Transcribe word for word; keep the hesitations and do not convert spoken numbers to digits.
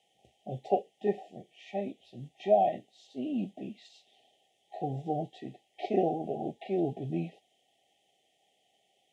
atop different shapes of giant sea beasts, cavorted, killed, and were killed beneath.